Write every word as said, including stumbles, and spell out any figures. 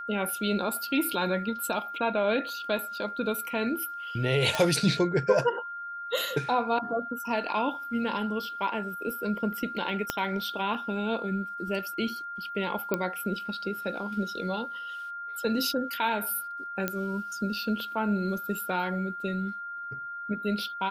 Ja, ist wie in Ostfriesland, da gibt es ja auch Plattdeutsch. Ich weiß nicht, ob du das kennst. Nee, habe ich nie von gehört. Aber das ist halt auch wie eine andere Sprache. Also es ist im Prinzip eine eingetragene Sprache und selbst ich, ich bin ja aufgewachsen, ich verstehe es halt auch nicht immer. Das finde ich schon krass. Also das finde ich schon spannend, muss ich sagen, mit den, mit den Sprachen.